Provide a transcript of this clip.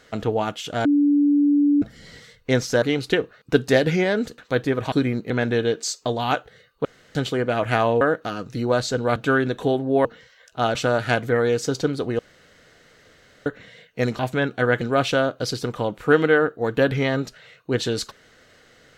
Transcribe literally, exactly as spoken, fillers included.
to watch uh, instead games too. The Dead Hand by David Hockney recommended it a lot. Essentially about how uh, the U S and Russia during the Cold War uh, Russia had various systems that we and in Kaufman, I reckon Russia, a system called Perimeter or Dead Hand, which is